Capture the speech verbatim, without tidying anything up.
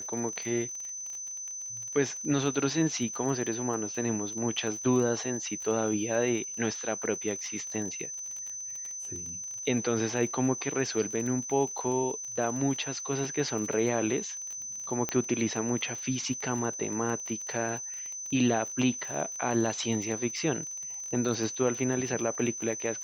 como que, pues nosotros en sí como seres humanos tenemos muchas dudas en sí todavía de nuestra propia existencia. Sí. Entonces ahí como que resuelven un poco, da muchas cosas que son reales, como que utiliza mucha física, matemática y la aplica a la ciencia ficción. Entonces tú al finalizar la película quedas